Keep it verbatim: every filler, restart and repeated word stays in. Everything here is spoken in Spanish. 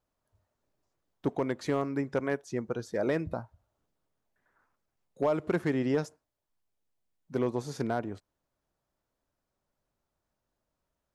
tu conexión de internet siempre sea lenta. ¿Cuál preferirías de los dos escenarios?